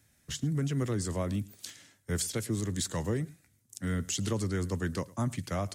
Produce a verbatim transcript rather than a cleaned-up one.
Rośliny będziemy realizowali w strefie uzdrowiskowej przy drodze dojazdowej do amfiteatru